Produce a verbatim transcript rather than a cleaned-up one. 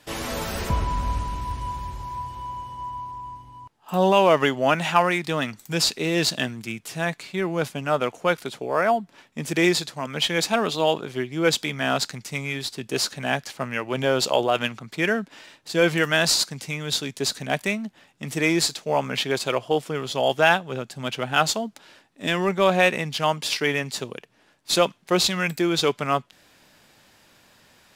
Hello everyone, how are you doing? This is M D Tech here with another quick tutorial. In today's tutorial, I'm going to show you guys how to resolve if your U S B mouse continues to disconnect from your Windows eleven computer. So if your mouse is continuously disconnecting, in today's tutorial I'm going to show you guys how to hopefully resolve that without too much of a hassle. And we're going to go ahead and jump straight into it. So first thing we're going to do is open up